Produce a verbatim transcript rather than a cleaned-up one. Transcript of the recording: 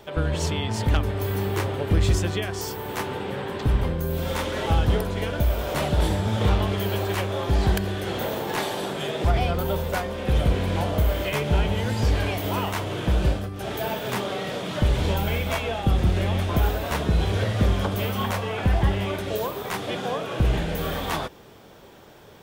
Never sees coming. Hopefully she says yes. Uh, you work together? How long have you been together? Right, none of the time. Eight, nine years? Yeah. Wow. So maybe, um, maybe day, day four? Day four?